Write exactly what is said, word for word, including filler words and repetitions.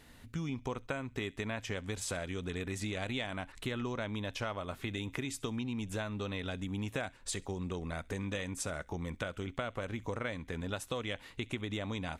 più importante e tenace avversario dell'eresia ariana, che allora minacciava la fede in Cristo minimizzandone la divinità, secondo una tendenza, ha commentato il Papa, ricorrente nella storia e che vediamo in atto